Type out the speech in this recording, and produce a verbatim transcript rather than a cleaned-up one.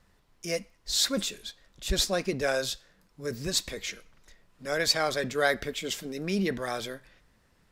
it switches, just like it does with this picture. Notice how as I drag pictures from the media browser,